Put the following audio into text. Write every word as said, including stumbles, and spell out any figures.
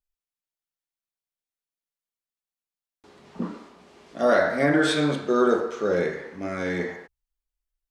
All right, Anderson's Bird of Prey, my